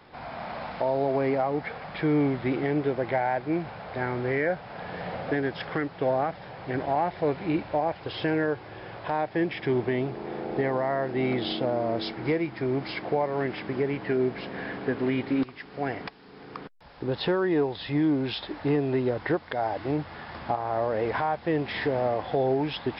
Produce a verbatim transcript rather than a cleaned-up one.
all the way out to the end of the garden down there. Then it's crimped off, and off of e off the center half-inch tubing there are these uh, spaghetti tubes, quarter-inch spaghetti tubes that lead to each plant. The materials used in the uh, drip garden are a half-inch uh, hose that